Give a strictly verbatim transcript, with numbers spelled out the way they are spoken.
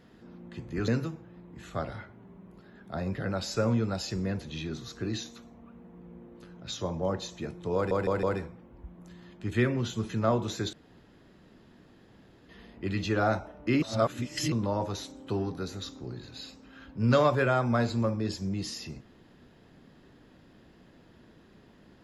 O que Deus está fazendo e fará. A encarnação e o nascimento de Jesus Cristo, a sua morte expiatória. Vivemos no final do sexto. Ele dirá, eis a fiz novas todas as coisas. Não haverá mais uma mesmice.